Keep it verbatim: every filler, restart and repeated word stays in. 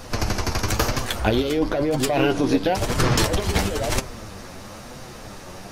Ahí hay un camión para resucitar.